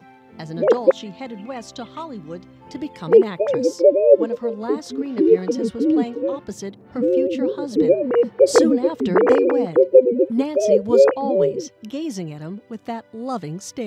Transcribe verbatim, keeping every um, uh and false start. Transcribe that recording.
As an adult, she headed west to Hollywood to become an actress. One of her last screen appearances was playing opposite her future husband. Soon after, they wed. Nancy was always gazing at him with that loving stare.